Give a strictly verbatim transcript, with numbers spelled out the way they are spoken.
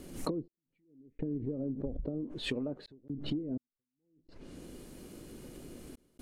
constitue un échangeur important sur l'axe routier entre